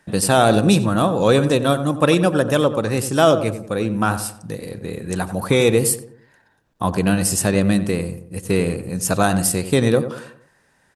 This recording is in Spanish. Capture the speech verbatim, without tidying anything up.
Pensaba lo mismo, ¿no? Obviamente no, no por ahí no plantearlo por ese lado, que es por ahí más de, de- de las mujeres, aunque no necesariamente esté encerrada en ese género,